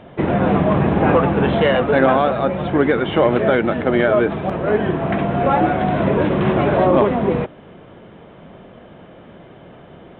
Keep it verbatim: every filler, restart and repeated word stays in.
For the share, hang on, I, I just want to get the shot of a donut coming out of this. Oh.